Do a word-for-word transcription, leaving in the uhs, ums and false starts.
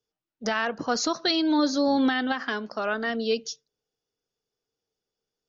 در پاسخ به این موضوع من و همکارانم یک